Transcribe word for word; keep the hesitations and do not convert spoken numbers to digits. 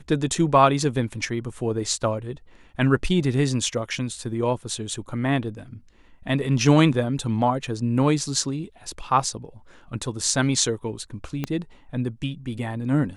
the two bodies of infantry before they started, and repeated his instructions to the officers who commanded them, and enjoined them to march as noiselessly as possible until the semicircle was completed and the beat began in earnest.